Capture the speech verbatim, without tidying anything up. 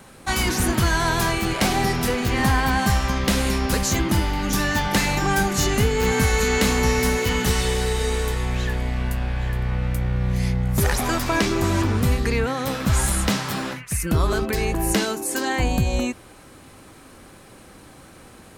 Снова плетет свои